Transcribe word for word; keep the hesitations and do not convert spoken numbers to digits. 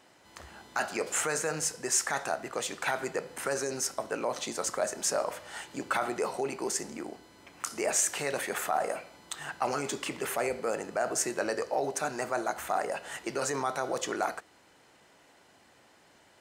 At your presence, they scatter because you carry the presence of the Lord Jesus Christ himself. You carry the Holy Ghost in you. They are scared of your fire. I want you to keep the fire burning. The Bible says that let the altar never lack fire. It doesn't matter what you lack.